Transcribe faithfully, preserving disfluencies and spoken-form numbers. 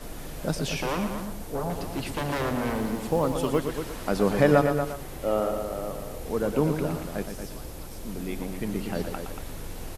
Das ist schön und ich finde vor und zurück, also heller äh, oder dunkler als Belegung, finde ich halt